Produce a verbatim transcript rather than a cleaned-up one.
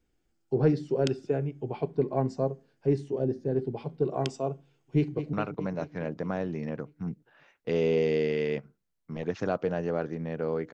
وهي السؤال الثاني وبحط الانسر، هي السؤال الثالث وبحط الانسر، وهيك بكون. Una recomendación, el tema del dinero. Eh, ¿merece la pena llevar dinero y